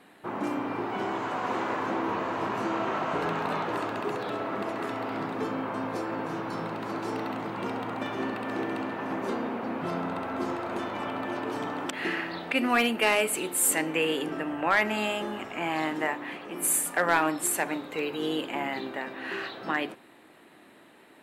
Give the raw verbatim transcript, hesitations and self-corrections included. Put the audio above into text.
Good morning guys, it's Sunday in the morning and uh, it's around seven thirty and uh, my